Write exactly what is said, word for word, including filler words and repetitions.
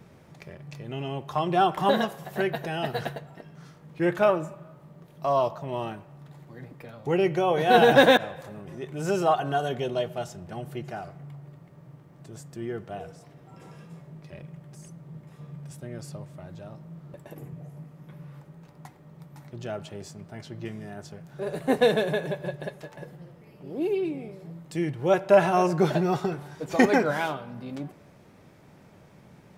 Okay, okay, no, no, calm down, calm the frick down. Here it comes. Oh, come on. Where'd it go? Where'd it go? Yeah. This is another good life lesson. Don't freak out. Just do your best. Okay. This thing is so fragile. Good job, Chasen. Thanks for giving me the answer. Dude, what the hell's going on? It's on the ground. Do you need